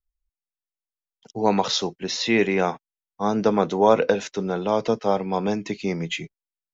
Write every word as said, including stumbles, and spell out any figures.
Huwa maħsub li s-Sirja għandha madwar elf tunnellata ta' armamenti kimiċi.